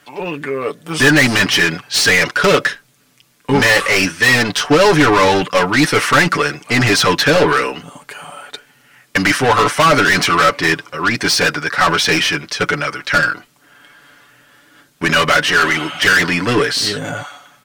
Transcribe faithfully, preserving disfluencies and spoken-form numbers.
Oh, God. This then they mentioned Sam Cooke Oof. met a then twelve-year-old Aretha Franklin in his hotel room. Oh, God. And before her father interrupted, Aretha said that the conversation took another turn. We know about Jerry, Jerry Lee Lewis. Yeah.